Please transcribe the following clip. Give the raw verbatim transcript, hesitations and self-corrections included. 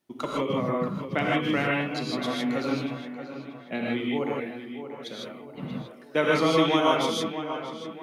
a couple of our family friends and my cousin, and we ordered. So there was only one option.